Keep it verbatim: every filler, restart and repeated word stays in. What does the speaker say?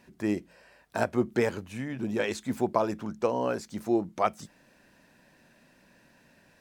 T'es un peu perdu de dire est-ce qu'il faut parler tout le temps, est-ce qu'il faut pratiquer.